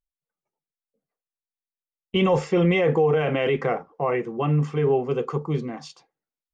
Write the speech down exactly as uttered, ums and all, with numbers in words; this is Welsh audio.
Un o ffilmiau gorau America oedd One Flew Over the Cuckoo's Nest.